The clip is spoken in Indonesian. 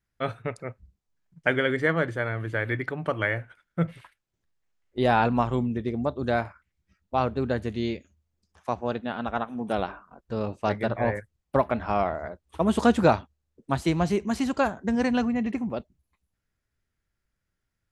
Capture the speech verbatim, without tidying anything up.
Lagu-lagu siapa di sana bisa? Deddy Kempot lah ya. Ya almarhum Didi Kempot udah, wah itu udah jadi favoritnya anak-anak muda lah. The Father Legenda of ya. Broken Heart. Kamu suka juga? Masih masih masih suka dengerin lagunya Didi Kempot?